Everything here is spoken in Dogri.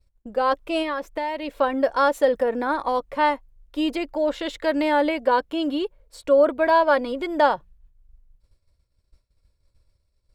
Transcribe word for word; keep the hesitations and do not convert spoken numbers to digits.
गाह्कें आस्तै रिफंड हासल करना औखा ऐ की जे कोशश करने आह्‌ले गाह्कें गी स्टोर बढ़ावा नेईं दिंदा।